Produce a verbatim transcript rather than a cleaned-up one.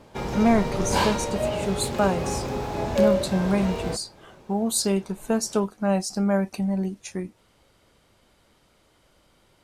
America's first official spies, Norton Rangers, were also the first organized American elite troop.